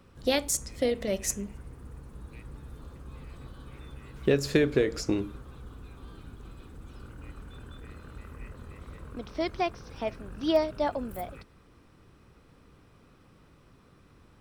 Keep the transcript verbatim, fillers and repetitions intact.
Jetzt Filplexen. Jetzt Filplexen. Mit Filplex helfen wir der Umwelt.